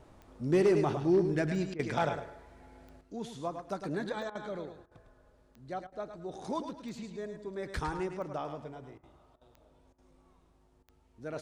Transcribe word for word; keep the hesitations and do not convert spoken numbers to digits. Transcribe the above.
मेरे महबूब नबी के घर उस वक्त तक न जाया करो जब तक वो खुद किसी दिन तुम्हें खाने पर दावत ना दे। जरा